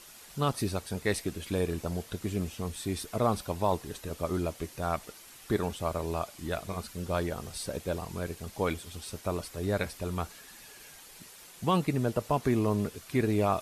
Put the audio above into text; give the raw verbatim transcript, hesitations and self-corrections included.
Natsi-Saksan keskitysleiriltä, mutta kysymys on siis Ranskan valtiosta, joka ylläpitää Pirunsaarella ja Ranskan Guyanassa, Etelä-Amerikan koillisosassa tällaista järjestelmää. Vanki nimeltä Papillon kirja